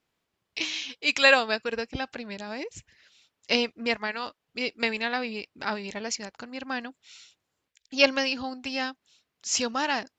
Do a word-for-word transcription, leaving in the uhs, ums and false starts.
Y claro, me acuerdo que la primera vez, eh, mi hermano, eh, me vine a, la vivi- a vivir a la ciudad con mi hermano y él me dijo un día, Xiomara,